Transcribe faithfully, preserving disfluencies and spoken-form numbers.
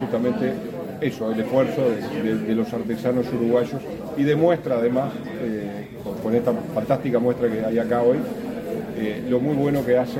Justamente eso, el esfuerzo de, de, de los artesanos uruguayos, y demuestra además, eh, con, con esta fantástica muestra que hay acá hoy, eh, lo muy bueno que hace